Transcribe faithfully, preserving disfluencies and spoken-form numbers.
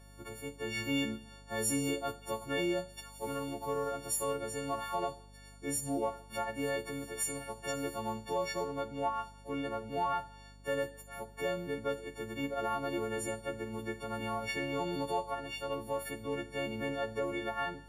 تسجيل هذه التقنية، ومن المقرر أن تستغرق هذه المرحلة أسبوع. بعدها يتم تقسيم الحكام ل ثمانية عشر مجموعة، كل مجموعة ثلاث حكام للبدء التدريب العملي، والذي يمتد لمدة ثمانية وعشرين يوم. متوقع أن يشتغل الفار في الدور الثاني من الدوري العام.